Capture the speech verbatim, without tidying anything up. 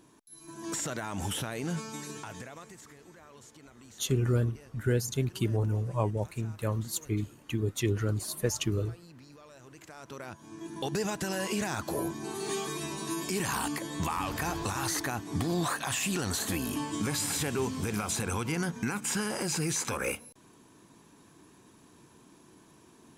Saddam Hussein a dramatické události na blízké. Children dressed in kimono are walking down the street to a children's festival. Bývalého diktátora obyvatelé Iráku. Irák. Válka, láska, Bůh a šílenství. Ve středu ve dvacet hodin na C S History.